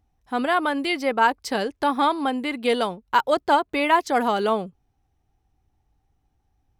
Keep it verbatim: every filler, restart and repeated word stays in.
हमरा मन्दिर जयबाक छल तँ हम मन्दिर गेलहुँ आ ओतय पेड़ा चढ़ौलहुँ।